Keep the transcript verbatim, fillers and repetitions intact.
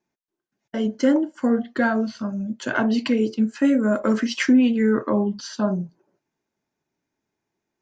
They then forced Gaozong to abdicate in favor of his three-year-old son.